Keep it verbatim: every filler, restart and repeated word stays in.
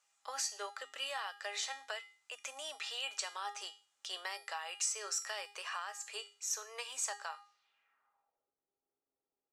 उस लोकप्रिय आकर्षण पर इतनी भीड़ जमा थी कि मैं गाइड से उसका इतिहास भी सुन नहीं सका।